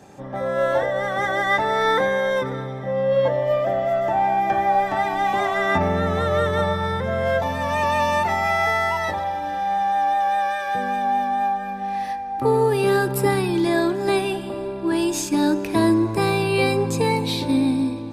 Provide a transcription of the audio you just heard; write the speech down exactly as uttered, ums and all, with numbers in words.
不要再流泪，微笑看待人间事。